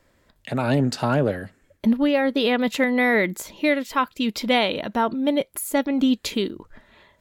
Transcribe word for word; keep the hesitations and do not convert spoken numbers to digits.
And I'm Tyler. And we are the Amateur Nerds, here to talk to you today about Minute seventy-two.